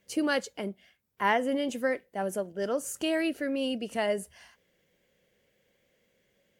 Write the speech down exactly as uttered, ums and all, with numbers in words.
too much. And as an introvert, that was a little scary for me because